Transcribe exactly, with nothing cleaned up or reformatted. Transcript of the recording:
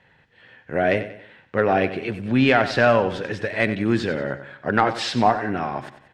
right? But like, if we ourselves as the end user are not smart enough